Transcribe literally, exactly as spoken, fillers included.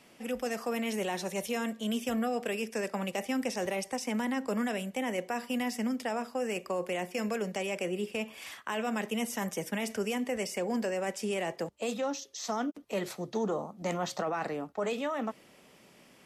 El grupo de jóvenes de la asociación inicia un nuevo proyecto de comunicación que saldrá esta semana con una veintena de páginas en un trabajo de cooperación voluntaria que dirige Alba Martínez Sánchez, una estudiante de segundo de bachillerato. Ellos son el futuro de nuestro barrio. Por ello hemos